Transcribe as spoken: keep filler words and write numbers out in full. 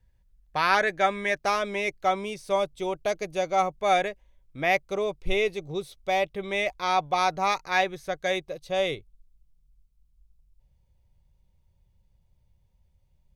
पारगम्यतामे कमीसँ चोटक जगहपर मैक्रोफेज घुसपैठमे आ बाधा आबि सकैत छै।